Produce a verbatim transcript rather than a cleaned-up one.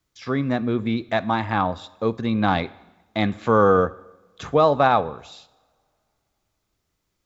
stream that movie at my house opening night, and for twelve hours,